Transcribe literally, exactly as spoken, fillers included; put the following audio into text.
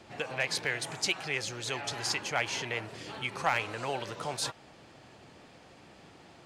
that they've experienced, particularly as a result of the situation in Ukraine and all of the consequences